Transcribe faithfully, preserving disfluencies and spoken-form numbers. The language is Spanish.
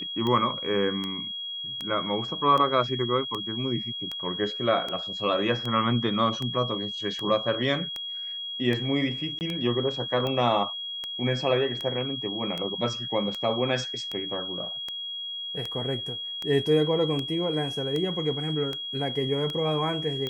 Y bueno, em, la- me gusta probar a cada sitio que voy porque es muy difícil, porque es que la- las ensaladillas generalmente no es un plato que se suele hacer bien y es muy difícil, yo creo, sacar una, una ensaladilla que esté realmente buena. Lo que pasa es que cuando está buena es espectacular. Es correcto. Eh, Estoy de acuerdo contigo. La ensaladilla, porque por ejemplo, la que yo he probado antes de